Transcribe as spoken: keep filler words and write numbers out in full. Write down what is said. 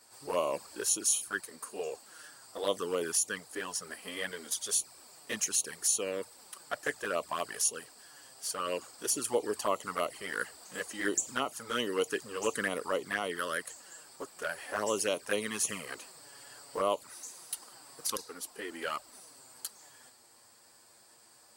whoa, this is freaking cool. I love the way this thing feels in the hand, and it's just interesting. So I picked it up, obviously. So this is what we're talking about here. And if you're not familiar with it and you're looking at it right now, you're like, what the hell is that thing in his hand? Well, let's open this baby up.